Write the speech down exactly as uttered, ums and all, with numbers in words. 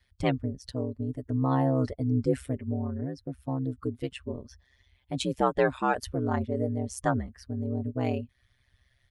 Temperance told me that the mild and indifferent mourners were fond of good victuals, and she thought their hearts were lighter than their stomachs when they went away.